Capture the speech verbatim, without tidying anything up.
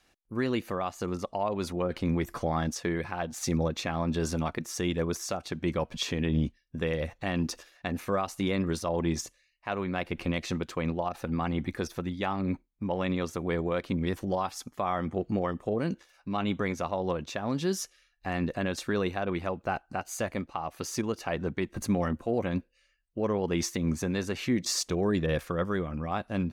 really for us, it was I was working with clients who had similar challenges, and I could see there was such a big opportunity there. And and for us, the end result is, how do we make a connection between life and money? Because for the young millennials that we're working with, life's far impo- more important. Money brings a whole lot of challenges. And and it's really, how do we help that that second part facilitate the bit that's more important? What are all these things? And there's a huge story there for everyone, right? And